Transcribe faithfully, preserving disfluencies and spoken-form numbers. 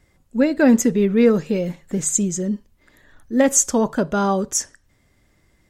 We're going to be real here this season. Let's talk about